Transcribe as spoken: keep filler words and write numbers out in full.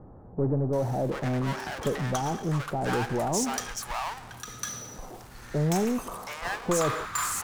We're going to go ahead and put that inside as well. And for a